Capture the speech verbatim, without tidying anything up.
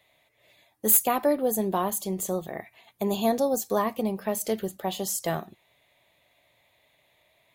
The scabbard was embossed in silver, and the handle was black and encrusted with precious stone.